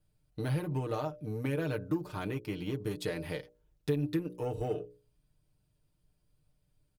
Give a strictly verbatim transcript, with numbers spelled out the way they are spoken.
مہر بولا میرا لڈو کھانے کے لیے بے چین ہے، ٹن ٹن اوہو!